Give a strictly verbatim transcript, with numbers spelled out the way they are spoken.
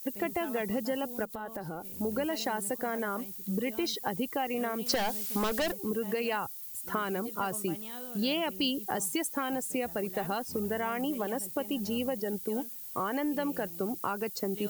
कर्कटगढजलप्रपातः मुगलशासकानां British अधिकारिणां च मगर् मृगया स्थानम् आसीत्, ये अपि अस्य स्थानस्य परितः सुन्दराणि वनस्पतिजीवजन्तु आनन्दं कर्तुम् आगच्छन्ति